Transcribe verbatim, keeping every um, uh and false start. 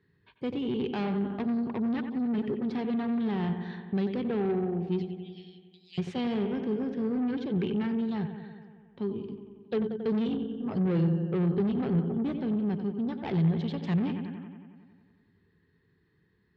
Thế thì, ờ, ông ông nhắc mấy cậu con trai bên ông là mấy cái đồ ví dụ như lái xe các thứ, các thứ nhớ chuẩn bị mang đi nha. Thôi, tôi tôi nghĩ mọi người ừ, tôi nghĩ mọi người cũng biết thôi nhưng mà thôi cứ nhắc lại lần nữa cho chắc chắn ấy.